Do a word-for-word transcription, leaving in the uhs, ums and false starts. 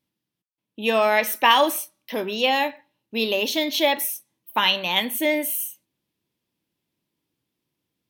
your spouse, career, relationships, finances.